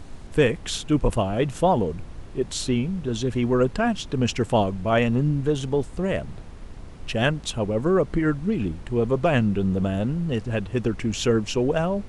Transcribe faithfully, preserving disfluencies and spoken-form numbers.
Fix, stupefied, followed. It seemed as if he were attached to Mister Fogg by an invisible thread. Chance, however, appeared really to have abandoned the man it had hitherto served so well,